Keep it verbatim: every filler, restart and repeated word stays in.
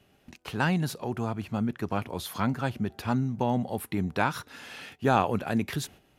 Kleines Auto habe ich mal mitgebracht aus Frankreich mit Tannenbaum auf dem Dach. Ja, und eine Christ